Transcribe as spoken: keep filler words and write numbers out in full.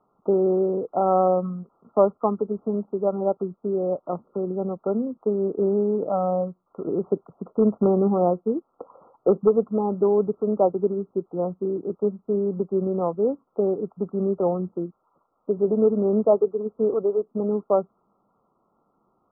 ਤੇ first competition ਸੀਗਾ ਮੇਰਾ ਪੀਸੀਏ ਆਸਟ੍ਰੇਲੀਅਨ ਓਪਨ, ਤੇ ਇਹ ਸਿਕਸਟੀਨਥ ਮਈ ਨੂੰ ਹੋਇਆ ਸੀ। ਇਸ ਦੇ ਵਿੱਚ ਮੈਂ ਦੋ ਡਿਫਰੈਂਟ ਕੈਟੇਗਰੀਜ਼ ਕੀਤੀਆਂ ਸੀ, ਇੱਕ ਸੀ ਬਿਕਿਨੀ ਨੋਵਿਸ ਤੇ ਇੱਕ ਬਿਕਿਨੀ ਟੋਨ ਸੀ। ਤੇ ਜਿਹੜੀ ਮੇਰੀ ਮੇਨ ਕੈਟੇਗਰੀ ਸੀ ਉਹਦੇ ਵਿੱਚ ਮੈਨੂੰ ਫਸਟ